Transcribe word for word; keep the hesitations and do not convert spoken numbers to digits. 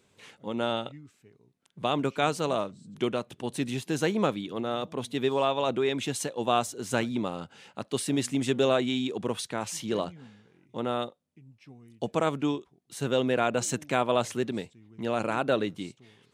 Ona vám dokázala dodat pocit, že jste zajímavý. Ona prostě vyvolávala dojem, že se o vás zajímá. A to si myslím, že byla její obrovská síla. Ona opravdu se velmi ráda setkávala s lidmi. Měla ráda lidi.